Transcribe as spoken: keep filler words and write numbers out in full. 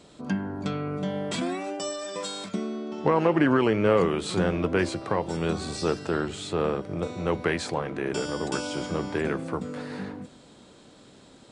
Well, nobody really knows, and the basic problem is, is that there's uh, no baseline data. In other words, there's no data for